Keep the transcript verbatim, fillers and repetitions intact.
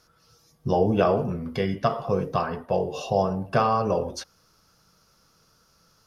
老友唔記得去大埔漢家路